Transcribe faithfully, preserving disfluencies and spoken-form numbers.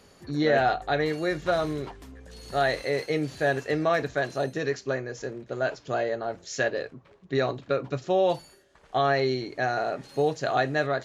Yeah, I mean, with um, like in fairness, in my defense, I did explain this in the Let's Play, and I've said it beyond. But before I uh, bought it, I'd never actually.